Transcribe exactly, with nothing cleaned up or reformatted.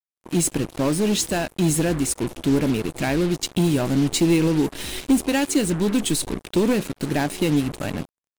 Ispred pozorišta izradi skulptura Miri Krajlović i Jovanu Ćirilovu. Inspiracija za buduću skulpturu je fotografija njih dvoje na